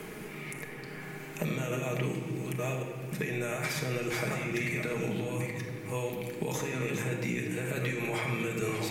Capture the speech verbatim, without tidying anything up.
أما بعد فإن أحسن الحديث كتاب الله وخير الهدي هدي محمد